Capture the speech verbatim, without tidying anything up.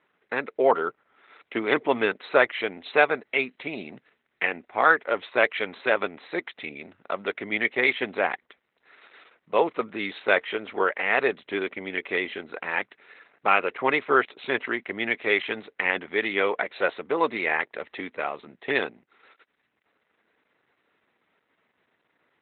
and order to implement Section seven eighteen and part of Section seven sixteen of the Communications Act. Both of these sections were added to the Communications Act by the twenty-first Century Communications and Video Accessibility Act of two thousand ten.